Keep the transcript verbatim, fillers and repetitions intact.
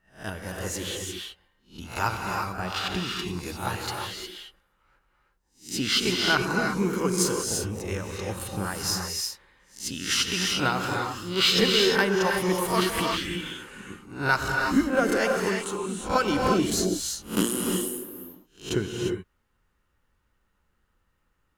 ärgert er sich. Die Gartenarbeit stinkt ihm gewaltig. Sie stinkt nach Rubengrütze, brummt er und oft Mais. Sie stinkt nach Schimmel-Eintopf mit Froschpipi, nach Hühnerdreck und Ponypups. Tö, tö.